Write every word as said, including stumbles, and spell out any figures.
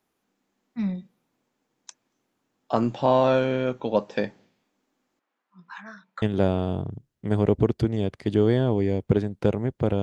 응. 안 팔 것 같아. Para. En la mejor oportunidad que yo vea, voy a presentarme para